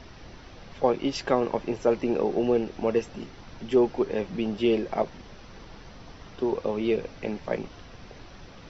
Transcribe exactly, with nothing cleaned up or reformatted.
For each count of insulting a woman's modesty, Joe could have been jailed up to a year and fined.